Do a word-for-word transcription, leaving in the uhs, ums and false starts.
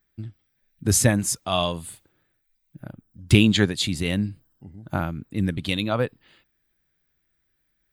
the sense of uh, danger that she's in mm-hmm. um, in the beginning of it.